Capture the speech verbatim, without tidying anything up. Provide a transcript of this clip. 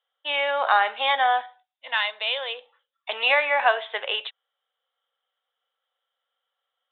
you. I'm Hannah. And I'm Bailey. And we are your hosts of H